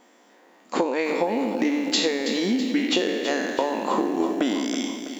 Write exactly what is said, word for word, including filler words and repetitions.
空 A 空 Richard E Richard and Uncle B